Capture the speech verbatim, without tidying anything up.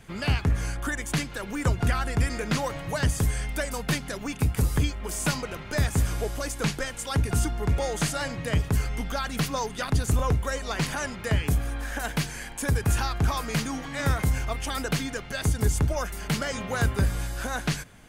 map. Critics think that we don't got it in the Northwest. They don't think that we can compete with some of the best. We'll place them bets like it's Super Bowl Sunday. Bugatti flow, y'all just low grade like Hyundai. To the top, call me new era. I'm trying to be the best in the sport, Mayweather.